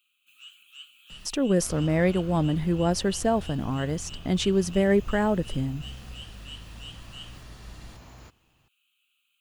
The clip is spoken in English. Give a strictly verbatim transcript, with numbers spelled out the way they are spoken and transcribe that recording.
Mister Whistler married a woman who was herself an artist, and she was very proud of him.